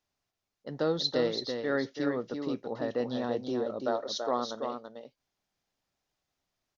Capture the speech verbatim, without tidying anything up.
In those In days, days, very few of the people had any idea about astronomy.